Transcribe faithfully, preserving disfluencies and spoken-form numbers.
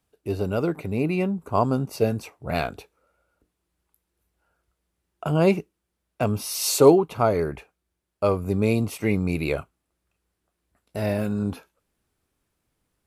is another Canadian common sense rant. I am so tired of the mainstream media. And